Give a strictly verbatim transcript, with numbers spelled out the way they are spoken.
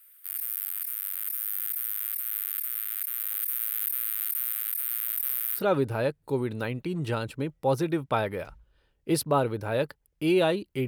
दूसरा विधायक Covid nineteen जांच में पॉजिटिव पाया गया। इस बार विधायक एआईएडीएमके